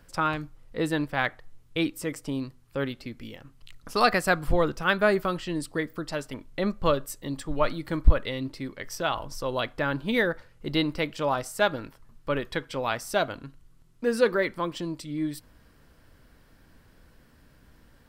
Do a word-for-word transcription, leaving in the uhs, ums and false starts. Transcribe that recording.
time is in fact eight sixteen thirty-two p m So like I said before, the time value function is great for testing inputs into what you can put into Excel. So like down here, it didn't take July seventh, but it took July seventh. This is a great function to use